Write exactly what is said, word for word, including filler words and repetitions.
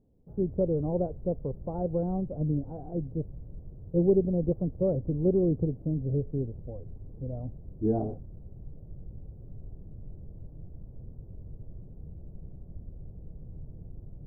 for each other and all that stuff for five rounds, I mean, I, I just, it would have been a different story. It could literally could have changed the history of the sport, you know? Yeah.